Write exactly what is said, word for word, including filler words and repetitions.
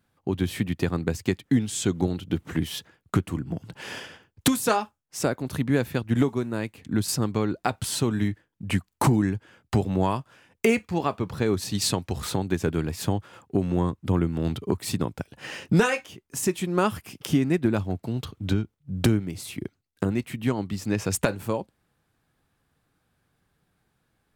au-dessus du terrain de basket une seconde de plus que tout le monde. Tout ça, ça a contribué à faire du logo Nike le symbole absolu du cool pour moi et pour à peu près aussi cent pour cent des adolescents, au moins dans le monde occidental. Nike, c'est une marque qui est née de la rencontre de deux messieurs. Un étudiant en business à Stanford,